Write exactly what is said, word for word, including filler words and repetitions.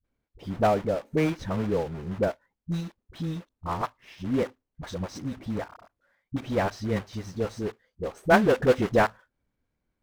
提到一个非常有名的 E P R 实验。什么是 E P R？ E P R 实验其实就是有三个科学家